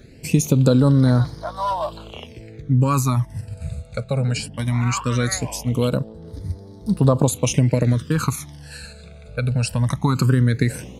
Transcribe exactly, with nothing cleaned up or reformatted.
Есть отдаленная база, которую мы сейчас пойдем уничтожать, собственно говоря. Ну, туда просто пошлем пару морпехов. Я думаю, что на какое-то время это их